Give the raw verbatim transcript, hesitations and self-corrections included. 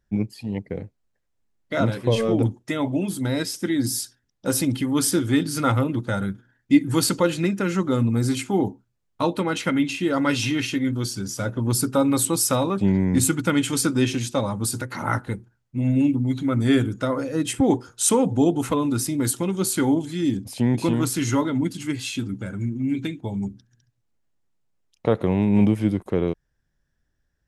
Muito sim, cara. Muito Cara, é, tipo, foda. tem alguns mestres, assim, que você vê eles narrando, cara, e você pode nem estar jogando, mas é tipo, automaticamente a magia chega em você, saca? Você tá na sua sala e Sim. subitamente você deixa de estar lá. Você tá, caraca, num mundo muito maneiro e tal. É, é, tipo, sou bobo falando assim, mas quando você ouve Sim, e quando sim. você joga é muito divertido, cara. Não, não tem como. Cara, eu não, não duvido, cara.